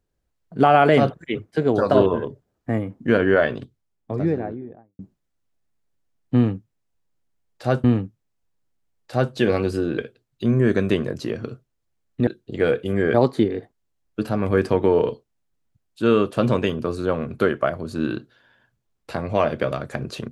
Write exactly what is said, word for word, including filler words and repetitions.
拉拉链，它对，这个我叫倒是，做哎，越来越爱你，哦，越来但是越爱你，嗯它嗯，它基本上就是音乐跟电影的结合，了一个音乐，了解，就他们会透过，就传统电影都是用对白或是谈话来表达感情。